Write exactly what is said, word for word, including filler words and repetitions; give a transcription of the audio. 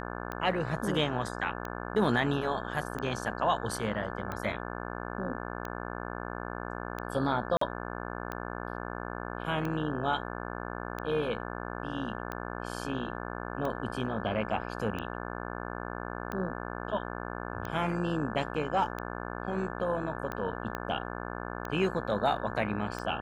ある発言をした。でも何を発言したかは教えられてません。その後、犯人は A、B、C のうちの誰か一人、うん、と犯人だけが本当のことを言ったということが分かりました。